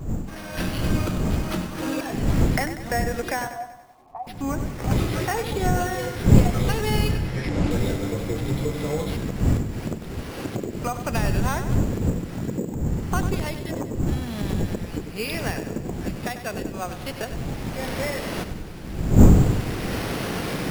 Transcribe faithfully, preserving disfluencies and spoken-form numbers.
En bij de lokale uitvoer. Huisje! Bye bye! Klap vanuit het hart. Passie ijsje. Heerlijk. Kijk dan even waar we zitten.